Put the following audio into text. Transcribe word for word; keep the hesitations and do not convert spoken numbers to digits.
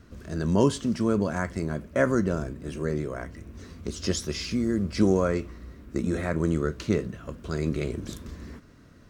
And the most enjoyable acting I've ever done is radio acting. It's just the sheer joy that you had when you were a kid of playing games.